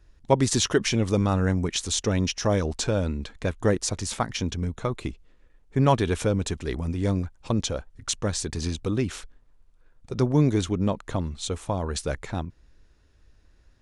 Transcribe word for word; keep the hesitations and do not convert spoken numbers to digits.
Bobby's description of the manner in which the strange trail turned gave great satisfaction to Mukoki, who nodded affirmatively when the young hunter expressed it as his belief that the Woongas would not come so far as their camp.